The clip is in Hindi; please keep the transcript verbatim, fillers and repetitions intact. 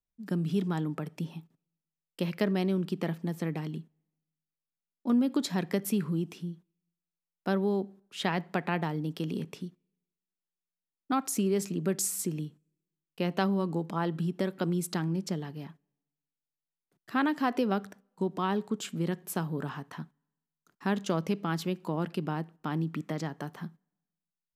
गंभीर मालूम पड़ती हैं, कहकर मैंने उनकी तरफ नज़र डाली। उनमें कुछ हरकत सी हुई थी, पर वो शायद पटा डालने के लिए थी। नॉट सीरियसली बट सिली, कहता हुआ गोपाल भीतर कमीज टांगने चला गया। खाना खाते वक्त गोपाल कुछ विरक्त सा हो रहा था। हर चौथे पांचवें कौर के बाद पानी पीता जाता था।